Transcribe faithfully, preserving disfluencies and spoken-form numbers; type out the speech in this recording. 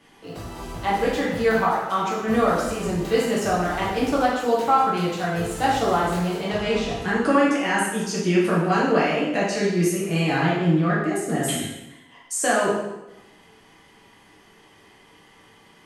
And Richard Gearhart, entrepreneur, seasoned business owner, and intellectual property attorney specializing in innovation. I'm going to ask each of you for one way that you're using A I in your business. So